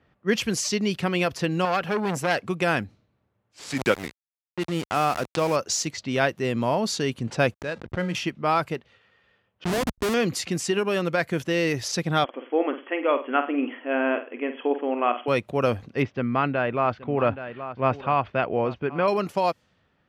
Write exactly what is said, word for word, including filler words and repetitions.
Richmond-Sydney coming up tonight. Who wins that? Good game. Sydney. Sydney are one dollar sixty-eight there, Miles, so you can take that. The premiership market boomed considerably on the back of their second half performance. ten goals to nothing uh, against Hawthorn last week. What a Easter Monday, last Easter quarter, Monday, last, last quarter. half that was. Last but half. Melbourne five.